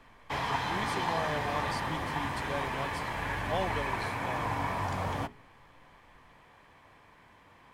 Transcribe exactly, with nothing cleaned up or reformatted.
The reason why I want to speak to you today amongst all those uh,